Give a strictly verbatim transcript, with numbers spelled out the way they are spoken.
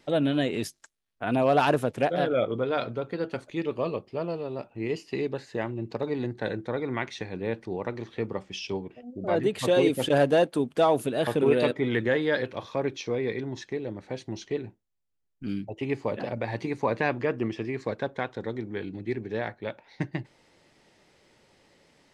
ولا ان انا يئست، انا ولا عارف لا اترقى. لا لا، ده كده تفكير غلط. لا لا لا لا، يئست ايه بس يا عم؟ انت راجل، انت انت راجل معاك شهادات وراجل خبرة في الشغل، وبعدين اديك شايف خطوتك شهادات وبتاع وفي الاخر. خطوتك اللي جاية اتأخرت شوية، ايه المشكلة؟ ما فيهاش مشكلة. مم. هتيجي في وقتها بقى، هتيجي في وقتها بجد، مش هتيجي في وقتها بتاعت الراجل المدير بتاعك، لا.